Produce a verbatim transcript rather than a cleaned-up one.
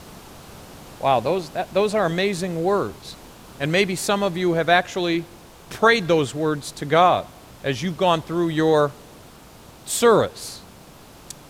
Wow, those, that, those are amazing words. And maybe some of you have actually prayed those words to God as you've gone through your surahs.